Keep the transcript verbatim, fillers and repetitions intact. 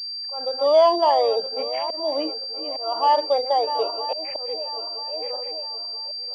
Cuando tú veas la de Movie, te vas a dar cuenta de que es original.